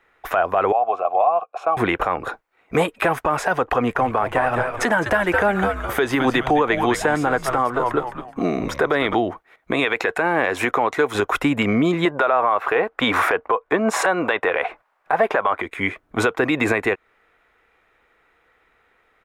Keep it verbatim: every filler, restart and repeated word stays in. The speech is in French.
pour faire valoir vos avoirs sans vous les prendre. Mais quand vous pensez à votre premier compte bancaire, là, tu sais, dans le temps à l'école, là, vous faisiez vos dépôts avec vos scènes dans la petite enveloppe. Là. Hum, c'était bien beau. Mais avec le temps, ce vieux compte-là vous a coûté des milliers de dollars en frais, puis vous ne faites pas une scène d'intérêt. Avec la Banque Q, vous obtenez des intérêts